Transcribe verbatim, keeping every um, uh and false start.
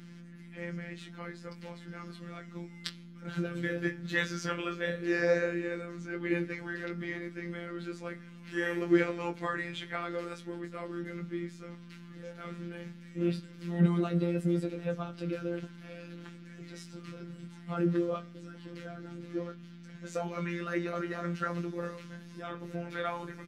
Hey man, you should call yourself boss for now. That's where like cool. I never get the chance as simple as that. Yeah, yeah, that was it. We didn't think we were gonna be anything, man. It was just like, yeah, we had a little party in Chicago. That's where we thought we were gonna be. So, yeah, that was the name. We were doing like dance music and hip hop together, and it just the party blew up. It's like, here we are now in New York. So I mean, like y'all, y'all done traveled the world, man. Y'all performed at all different